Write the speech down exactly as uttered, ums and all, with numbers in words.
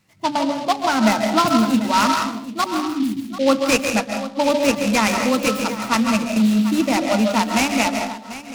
ทำไมมึงต้องมาแบบรอบนี้อีกวะรอบนี้โปรเจกต์แบบโปรเจกต์ใหญ่โปรเจกต์สำคัญแห่งปีที่แบบบริษัทแม่งแบบ